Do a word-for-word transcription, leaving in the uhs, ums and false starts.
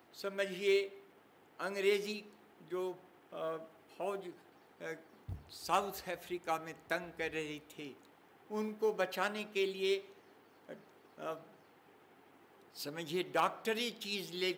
समझिए अंग्रेज़ी जो फौज साउथ अफ्रीका में तंग कर रही थी, उनको बचाने के लिए समझिए डॉक्टरी चीज़ ले